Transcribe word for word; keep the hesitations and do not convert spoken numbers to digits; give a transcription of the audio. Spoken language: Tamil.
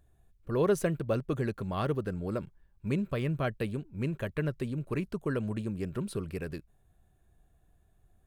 புளோரசன்ட் பல்புகளுக்கு மாறுவதன் மூலம் மின் பயன்பாட்டையும் மின் கட்டணத்தையும் குறைத்துக் கொள்ள முடியும் என்றும் சொல்கிறது.